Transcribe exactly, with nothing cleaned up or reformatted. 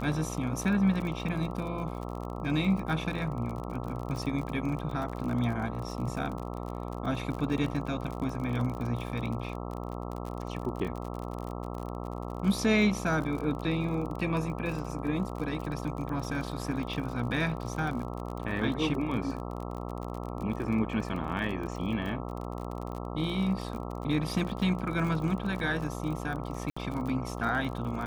Mas assim, ó, se elas me demitirem, eu nem tô... Eu nem acharia ruim, ó. Eu consigo um emprego muito rápido na minha área, assim, sabe? Eu acho que eu poderia tentar outra coisa melhor, uma coisa diferente. Tipo o quê? Não sei, sabe? Eu tenho... Tem umas empresas grandes por aí que elas estão com processos seletivos abertos, sabe? É, aí, tipo... algumas... Muitas multinacionais, assim, né? Isso. E eles sempre têm programas muito legais, assim, sabe? Que incentivam o bem-estar e tudo mais.